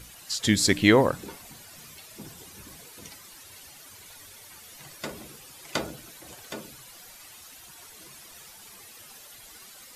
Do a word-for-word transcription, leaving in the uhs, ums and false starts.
It's too secure.